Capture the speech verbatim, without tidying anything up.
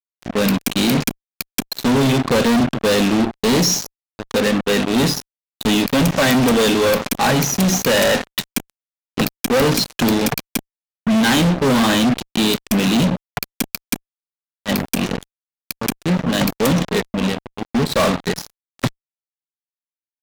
one K. So your current value is current value is so you can find the value of I C set equals to nine point eight milliampere. Okay, nine point eight milliampere. You solve this.